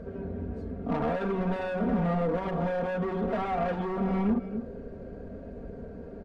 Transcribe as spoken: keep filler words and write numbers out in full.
علم ما ظهر للأعين